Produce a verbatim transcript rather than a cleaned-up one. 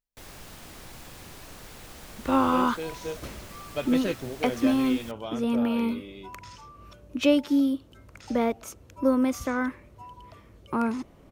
Bah. Me, X-Man, Zanman, Jakey, Betts, Little Miss Star, or